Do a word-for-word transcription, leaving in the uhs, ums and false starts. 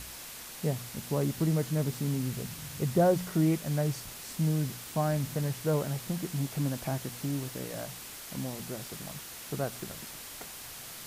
Yeah, that's why you pretty much never see me use it. It does create a nice, smooth, fine finish though, and I think it may come in a pack or two with a, uh, a more aggressive one. So that's good.